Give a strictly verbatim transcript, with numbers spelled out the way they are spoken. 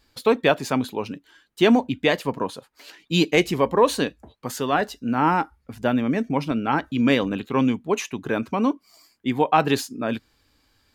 пятый самый сложный. Тему и пять вопросов. И эти вопросы посылать на, в данный момент можно на email, на электронную почту Грентману. Его адрес на